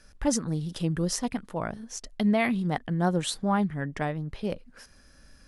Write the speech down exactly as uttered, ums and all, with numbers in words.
Presently he came to a second forest, and there he met another swineherd driving pigs.